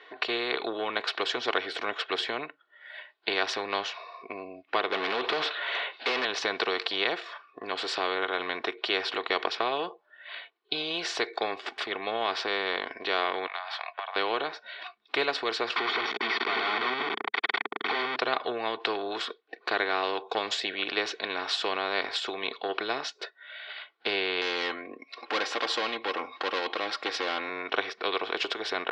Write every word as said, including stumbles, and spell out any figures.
que hubo una explosión, se registró una explosión eh, hace unos un par de minutos en el centro de Kiev. No se sabe realmente qué es lo que ha pasado y se confirmó hace ya unas, un par de horas que las fuerzas rusas dispararon contra un autobús cargado con civiles en la zona de Sumy Oblast. Eh, por esta razón y por, por otras que se han registrado, otros hechos que se han